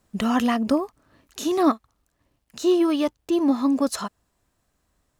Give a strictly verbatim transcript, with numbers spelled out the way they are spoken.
डरलाग्दो? किन? के यो यति महँगो छ?